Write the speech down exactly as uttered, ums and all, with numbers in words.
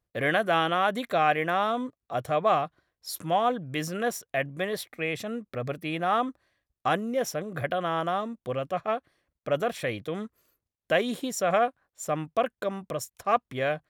ऋणदानाधिकारिणाम् अथवा small business administration प्रभृतीनाम् अन्यसङ्घटनानां पुरतः प्रदर्शयितुं तैः सह सम्पर्कं प्रस्थाप्य